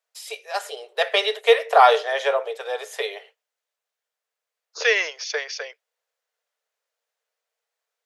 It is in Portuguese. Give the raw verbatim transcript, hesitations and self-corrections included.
Se, assim, depende do que ele traz, né? Geralmente a D L C. Sim, sim, sim.